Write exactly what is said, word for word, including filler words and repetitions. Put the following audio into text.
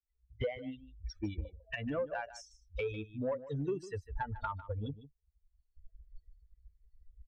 Denny Trio. I know that's a more elusive pen company.